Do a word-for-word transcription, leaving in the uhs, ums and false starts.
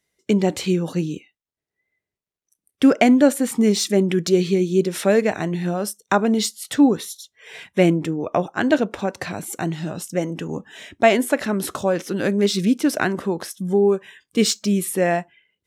in der Theorie. Du änderst es nicht, wenn du dir hier jede Folge anhörst, aber nichts tust. Wenn du auch andere Podcasts anhörst, wenn du bei Instagram scrollst und irgendwelche Videos anguckst, wo dich diese